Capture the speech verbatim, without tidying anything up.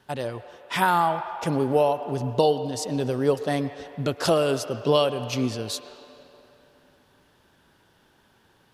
How can we walk with boldness into the real thing? Because the blood of Jesus